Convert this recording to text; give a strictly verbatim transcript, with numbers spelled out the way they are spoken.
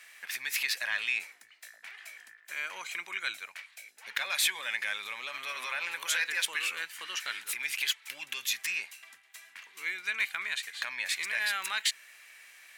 Θυμήθηκες ραλί? Ε, όχι, είναι πολύ καλύτερο. Ε, καλά, σίγουρα είναι καλύτερο. Μιλάμε τώρα, το ραλί είναι είκοσι ετίας πίσω. Έτσι φωτός καλύτερο. Θυμήθηκες Πούντο τζι τι? Ε, δεν έχει καμία σχέση. Καμία σχέση. Είναι αμάξι.